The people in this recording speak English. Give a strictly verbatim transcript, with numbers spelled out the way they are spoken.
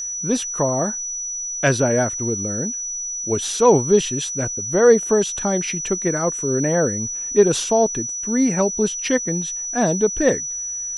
This car, as I afterward learned, was so vicious that the very first time she took it out for an airing, it assaulted three helpless chickens and a pig.